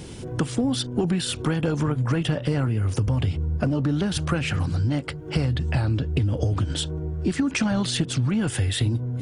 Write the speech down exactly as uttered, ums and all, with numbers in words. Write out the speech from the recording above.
The force will be spread over a greater area of the body, and there'll be less pressure on the neck, head, and inner organs. If your child sits rear-facing,